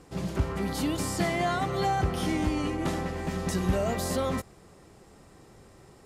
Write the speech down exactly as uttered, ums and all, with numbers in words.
Would you say I'm lucky to love some